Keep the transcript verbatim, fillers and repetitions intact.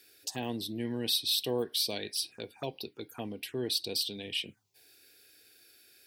The town's numerous historic sites have helped it become a tourist destination.